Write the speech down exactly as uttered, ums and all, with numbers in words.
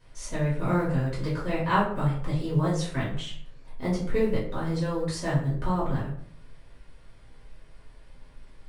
Sir Arago to declare outright that he was French, and to prove it by his old servant Pablo.